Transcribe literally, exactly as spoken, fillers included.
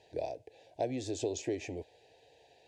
God. I've used this illustration before.